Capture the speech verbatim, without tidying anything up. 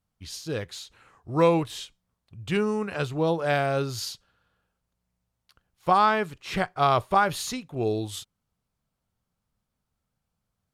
six, wrote Dune as well as five cha- uh, five sequels